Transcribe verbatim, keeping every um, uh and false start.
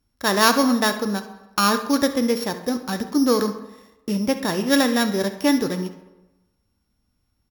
കലാപമുണ്ടാക്കുന്ന ആൾക്കൂട്ടത്തിന്റെ ശബ്ദം അടുക്കുംതോറും എൻ്റെ കൈകളെല്ലാം വിറയ്ക്കാൻ തുടങ്ങി.